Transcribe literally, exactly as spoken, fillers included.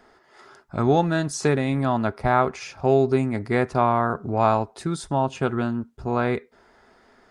A woman sitting on a couch holding a guitar while two small children play.